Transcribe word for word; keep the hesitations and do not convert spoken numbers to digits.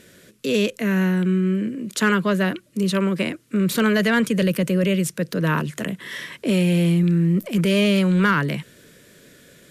E um, c'è una cosa, diciamo che um, sono andate avanti delle categorie rispetto ad altre, e, um, ed è un male.